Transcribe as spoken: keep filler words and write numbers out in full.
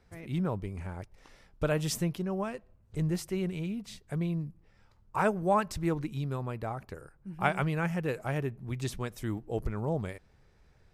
right. email being hacked. But I just think, you know what? In this day and age, I mean, I want to be able to email my doctor. Mm-hmm. I, I mean, I had to, I had to, we just went through open enrollment.